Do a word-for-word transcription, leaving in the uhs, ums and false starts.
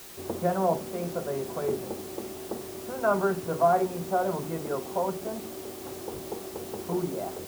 general shape of the equation. Two numbers dividing each other will give you a quotient. Booyah.